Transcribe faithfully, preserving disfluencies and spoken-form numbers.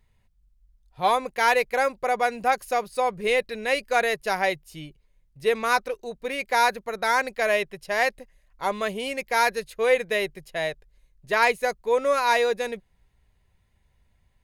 हम कार्यक्रम प्रबंधक सभसँ भेँट नहि करय चाहैत छी जे मात्र ऊपरी काज प्रदान करैत छथि आ महीन काज छोड़ि दैत छथि जाहिसँ कोनो आयोजन